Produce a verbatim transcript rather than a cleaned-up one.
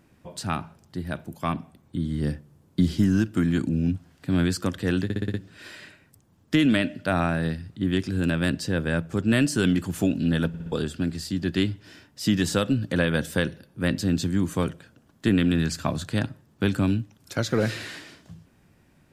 optager det her program i, i hedebølgeugen, kan man vist godt kalde det. Det er en mand, der i virkeligheden er vant til at være på den anden side af mikrofonen, eller hvis man kan sige det, det. Sige det sådan, eller i hvert fald vant til at interviewe folk. Det er nemlig Niels Krause-Kjær. Velkommen. Tak skal du have.